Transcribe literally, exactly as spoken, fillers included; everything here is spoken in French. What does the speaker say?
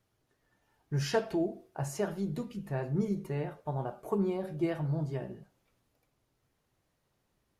Le château a servi d'hôpital militaire pendant la Première Guerre mondiale.